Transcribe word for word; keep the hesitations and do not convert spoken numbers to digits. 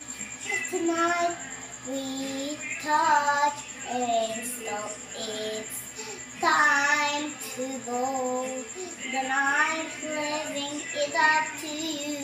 Tonight we touch and stop. It's time to go. The night living is up to you.